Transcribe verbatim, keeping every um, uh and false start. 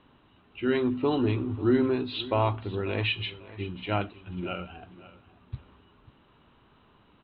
During filming, rumors sparked of a relationship between Judd and Lohan.